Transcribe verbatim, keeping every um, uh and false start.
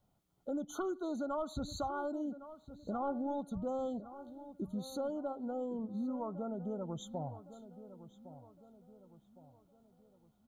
And the truth is, in our society, in our world today, if you say that name, you are going to get a response.